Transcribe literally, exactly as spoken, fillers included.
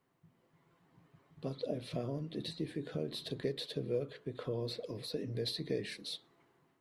But I found it difficult to get to work because of the investigations.